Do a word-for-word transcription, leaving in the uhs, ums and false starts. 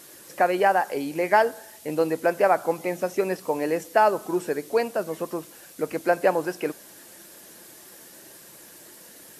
descabellada e ilegal, en donde planteaba compensaciones con el Estado, cruce de cuentas. Nosotros lo que planteamos es que el